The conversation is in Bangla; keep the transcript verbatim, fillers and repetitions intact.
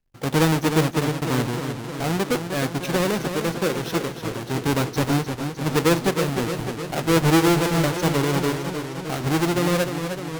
ততটা নিজেকে হাতে করে দেবে। কারণ দেখো কিছুটা হলে স্যাক্রিফাইস অবশ্যই করতে হবে, যেহেতু বাচ্চাটি বেস্ট ফ্রেন্ড আছে। তারপরে ধীরে ধীরে যখন বাচ্চা বড় হবে, ধীরে ধীরে যখন ওরা